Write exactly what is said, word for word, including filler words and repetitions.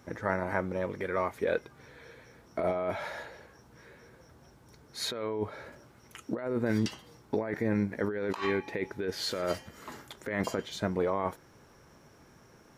and trying I haven't been able to get it off yet. Uh, so rather than like in every other video take this uh, fan clutch assembly off,